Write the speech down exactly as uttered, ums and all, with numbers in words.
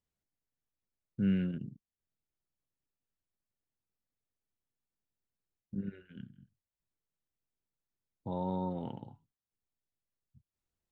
嗯嗯，哦，